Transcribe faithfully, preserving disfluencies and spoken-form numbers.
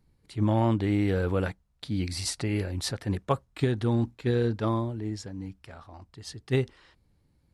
effectivement des euh, voilà qui existaient à une certaine époque, donc euh, dans les années quarante. Et c'était